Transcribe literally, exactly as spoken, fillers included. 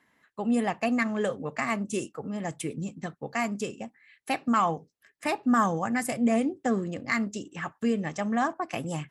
cũng như là cái năng lượng của các anh chị, cũng như là chuyển hiện thực của các anh chị. Phép màu, phép màu nó sẽ đến từ những anh chị học viên ở trong lớp á cả nhà.